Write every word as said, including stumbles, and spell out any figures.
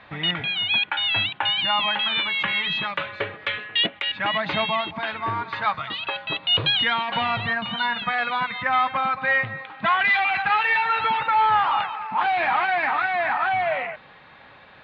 शाबाश मेरे बच्चे, शाबाश शाबाश शहबाज पहलवान, शाबाश। क्या बात है हसनैन पहलवान, क्या बात है। तालियां में तालियां में जोरदार, हाय हाय हाय हाय।